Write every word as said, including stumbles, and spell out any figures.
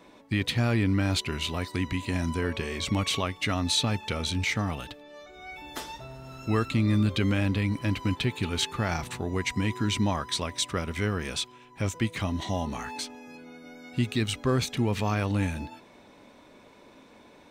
The Italian masters likely began their days much like John Sipe does in Charlotte, working in the demanding and meticulous craft for which makers' marks like Stradivarius have become hallmarks. He gives birth to a violin